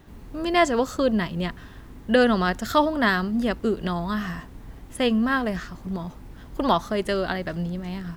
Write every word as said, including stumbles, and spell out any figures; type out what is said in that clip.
ไม่แน่ใจว่าคืนไหนเนี่ยเดินออกมาจะเข้าห้องน้ำเหยียบอึน้องอะค่ะเซ็งมากเลยค่ะคุณหมอคุณหมอเคยเจออะไรแบบนี้ไหมอะคะ